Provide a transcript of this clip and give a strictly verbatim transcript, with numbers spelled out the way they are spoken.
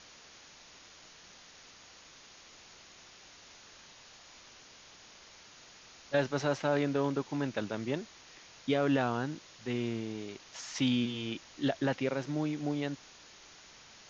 La vez pasada estaba viendo un documental también y hablaban de si la, la Tierra es muy, muy